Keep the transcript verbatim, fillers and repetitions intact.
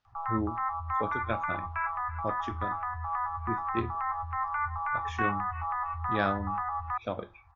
nhw, ffotograffau, Portiwgal, gwyddbwyll, acsiwn, iawn, lloer